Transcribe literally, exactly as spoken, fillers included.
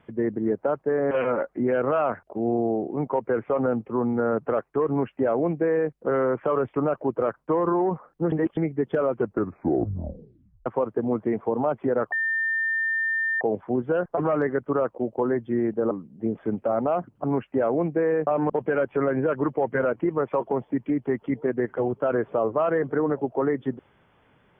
de ebrietate, era cu încă o persoană într-un tractor, nu știa unde, s-au răsturnat cu tractorul, nu știa nimic de cealaltă persoană. Foarte multe informații, era confuză. Am luat legătura cu colegii de la, din Sântana, nu știa unde, am operaționalizat grupul operativă, s-au constituit echipe de căutare-salvare împreună cu colegii